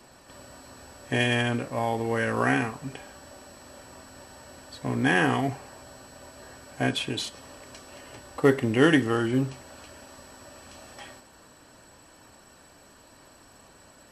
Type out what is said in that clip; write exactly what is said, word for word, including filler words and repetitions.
and all the way around. So now, that's just quick and dirty version.